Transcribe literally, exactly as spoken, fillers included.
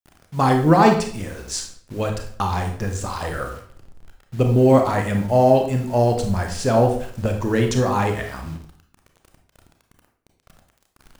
My right is what I desire. The more I am all in all to myself, the greater I am.